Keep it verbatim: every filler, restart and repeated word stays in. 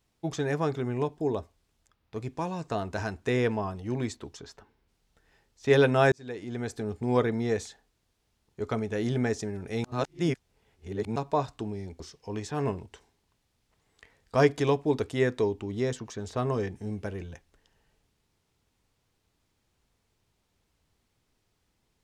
Markuksen evankeliumin lopulla toki palataan tähän teemaan julistuksesta. Siellä naisille ilmestynyt nuori mies, joka mitä ilmeisimmin on enkeli, heille tapahtumien oli sanonut. Kaikki lopulta kietoutuu Jeesuksen sanojen ympärille.